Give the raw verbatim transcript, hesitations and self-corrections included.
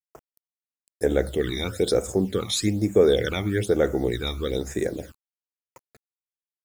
En la actualidad es adjunto al Síndico de Agravios de la Comunidad Valenciana.